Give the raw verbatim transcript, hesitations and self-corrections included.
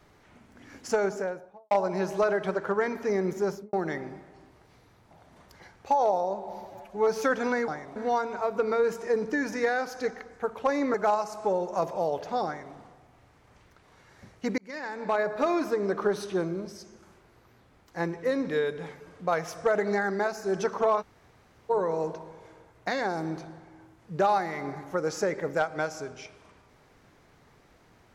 So says Paul in his letter to the Corinthians this morning. Paul was certainly one of the most enthusiastic proclaimers of the gospel of all time. He began by opposing the Christians and ended by spreading their message across the world and dying for the sake of that message.